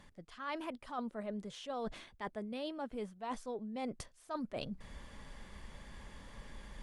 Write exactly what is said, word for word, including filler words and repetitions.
The time had come for him to show that the name of his vessel meant something.